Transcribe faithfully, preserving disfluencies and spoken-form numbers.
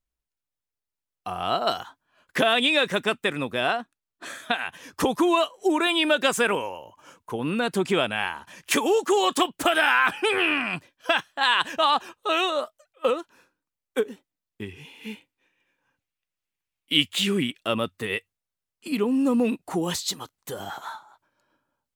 ああ、鍵がかかってるのか？ここは俺に任せろ。こんな時はな、強行突破だ。あああええ勢い余っていろんなもん壊しちまった。